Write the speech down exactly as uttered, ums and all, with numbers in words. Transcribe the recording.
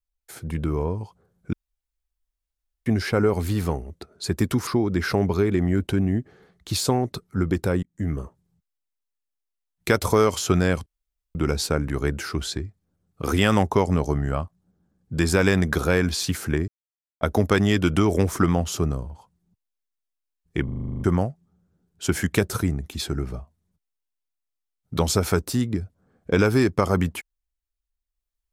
du dehors, une chaleur vivante, cette étouffe chaude des chambrées les mieux tenues qui sentent le bétail humain. Quatre heures sonnèrent de la salle du rez-de-chaussée, rien encore ne remua, des haleines grêles sifflaient, accompagnées de deux ronflements sonores. Et brusquement, ce fut Catherine qui se leva. Dans sa fatigue, elle avait par habitude